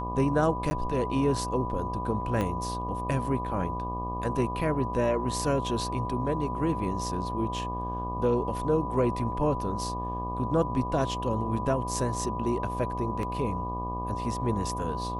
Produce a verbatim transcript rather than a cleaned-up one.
They now kept their ears open to complaints of every kind, and they carried their researches into many grievances which, though of no great importance, could not be touched on without sensibly affecting the king and his ministers.